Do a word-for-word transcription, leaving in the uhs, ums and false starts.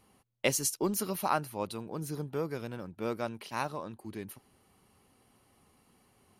Es ist unsere Verantwortung, unseren Bürgerinnen und Bürgern klare und gute Informationen zu geben.